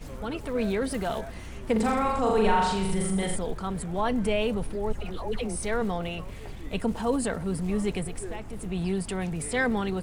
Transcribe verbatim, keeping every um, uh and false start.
twenty-three years ago, Kentaro Kobayashi's dismissal comes one day before the opening ceremony. A composer whose music is expected to be used during the ceremony was